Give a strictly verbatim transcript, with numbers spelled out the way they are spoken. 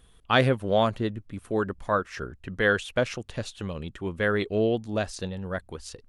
I have wanted, before departure, to bear special testimony to a very old lesson and requisite,